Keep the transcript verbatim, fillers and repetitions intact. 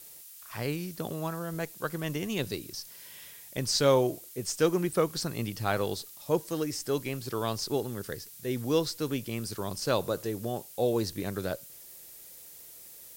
I don't want to re- recommend any of these. And so it's still going to be focused on indie titles, hopefully still games that are on sale. Well, let me rephrase. They will still be games that are on sale, but they won't always be under that